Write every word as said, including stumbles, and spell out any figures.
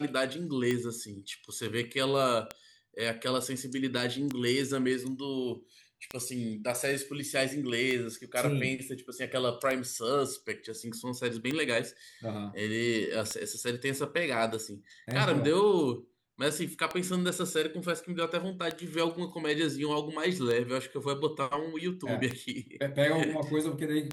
mentalidade inglesa, assim. Tipo, você vê que ela é aquela sensibilidade inglesa mesmo do... Tipo assim, das séries policiais inglesas, que o cara Sim. pensa, tipo assim, aquela Prime Suspect, assim, que são séries bem legais. Uhum. Ele, essa série tem essa pegada, assim. É, cara, me deu... Mas assim, ficar pensando nessa série, confesso que me deu até vontade de ver alguma comédiazinha ou algo mais leve. Eu acho que eu vou botar um YouTube é. aqui. Pega alguma coisa, porque daí